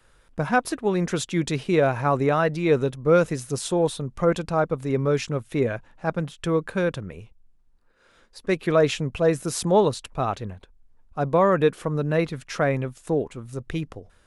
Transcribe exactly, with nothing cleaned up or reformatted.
Perhaps it will interest you to hear how the idea that birth is the source and prototype of the emotion of fear happened to occur to me. Speculation plays the smallest part in it. I borrowed it from the native train of thought of the people.